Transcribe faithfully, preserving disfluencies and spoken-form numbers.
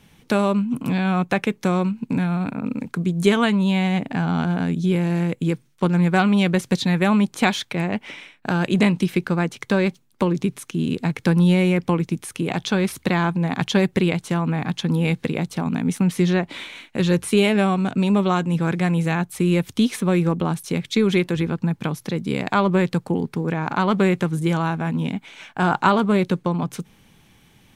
To, takéto akoby delenie je, je podľa mňa veľmi nebezpečné, veľmi ťažké identifikovať, kto je politický a kto nie je politický a čo je správne a čo je priateľné a čo nie je priateľné. Myslím si, že, že cieľom mimovládnych organizácií je v tých svojich oblastiach, či už je to životné prostredie, alebo je to kultúra, alebo je to vzdelávanie, alebo je to pomoc